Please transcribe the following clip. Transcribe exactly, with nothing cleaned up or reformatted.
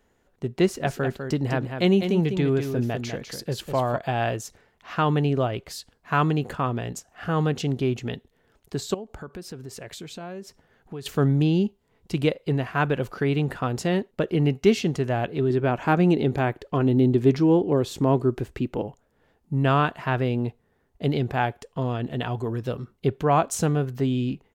that this effort, this effort didn't, didn't have, have anything, anything to do with, to do with the, metrics, the metrics as far as, far as how many likes, how many comments, how much engagement. The sole purpose of this exercise was for me to get in the habit of creating content. But in addition to that, it was about having an impact on an individual or a small group of people, not having an impact on an algorithm. It brought some of the